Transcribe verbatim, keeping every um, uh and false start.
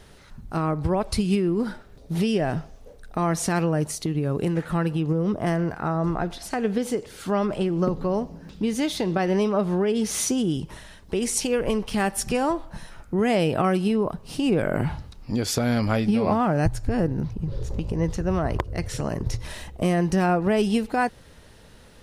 are brought to you via our satellite studio in the Carnegie Room. And um, I've just had a visit from a local musician by the name of Ray C., based here in Catskill. Ray, are you here? Yes, I am. How you, you doing? You are. That's good. You're speaking into the mic. Excellent. And uh, Ray, you've got